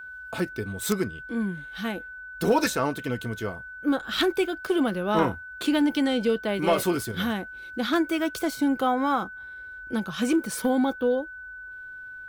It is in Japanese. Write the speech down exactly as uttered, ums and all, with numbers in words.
入ってもうすぐに、うんはい、どうでしたあの時の気持ちは。まあ、判定が来るまでは気が抜けない状態で、まあそうですよね、はい、で判定が来た瞬間はなんか初めて走馬灯